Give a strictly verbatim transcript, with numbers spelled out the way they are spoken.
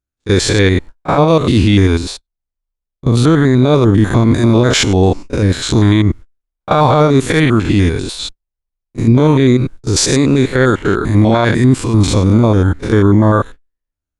They say, how lucky he is. Observing another become intellectual, they exclaim, how highly favored he is. In noting the saintly character and wide influence of another, they remark,